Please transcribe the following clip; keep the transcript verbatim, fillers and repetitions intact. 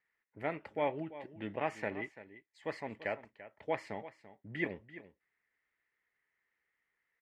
vingt-trois route de Brassalay, soixante-quatre, trois cents, Biron